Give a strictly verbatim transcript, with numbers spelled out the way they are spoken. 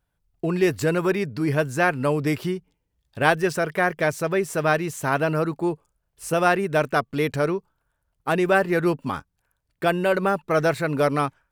उनले जनवरी दुई हजार नौदेखि राज्य सरकारका सबै सवारी साधनहरूको सवारी दर्ता प्लेटहरू अनिवार्य रूपमा कन्नडमा प्रदर्शन गर्न